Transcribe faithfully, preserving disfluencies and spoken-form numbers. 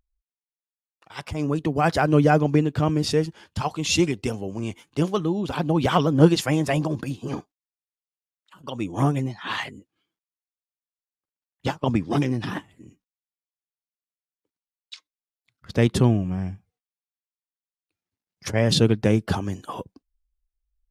I can't wait to watch. I know y'all gonna be in the comment section talking shit if Denver win. Denver lose. I know y'all the Nuggets fans ain't gonna beat him. Y'all gonna be running and hiding. Y'all gonna be running and hiding. Stay tuned, man. Trash of the day coming up.